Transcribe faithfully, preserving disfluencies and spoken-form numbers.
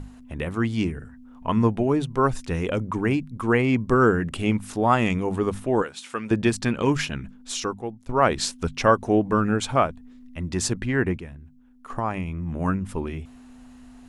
And every year, on the boy's birthday, a great gray bird came flying over the forest from the distant ocean, circled thrice the charcoal burner's hut, and disappeared again, crying mournfully.